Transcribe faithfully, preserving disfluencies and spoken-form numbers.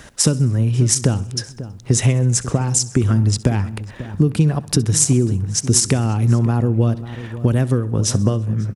Suddenly he stopped, his hands clasped behind his back, looking up to the ceilings, the sky, no matter what, whatever was above him.